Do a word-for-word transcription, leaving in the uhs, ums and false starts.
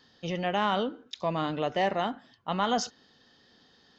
En general, com a Anglaterra, a males